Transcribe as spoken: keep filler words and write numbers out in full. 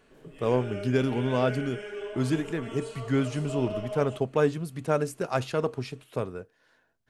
Tamam mı? Giderdik onun ağacını. Özellikle hep bir gözcümüz olurdu. Bir tane toplayıcımız, bir tanesi de aşağıda poşet tutardı.